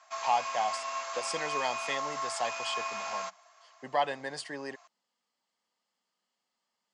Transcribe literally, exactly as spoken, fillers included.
podcast that centers around family discipleship in the home. We brought in ministry leaders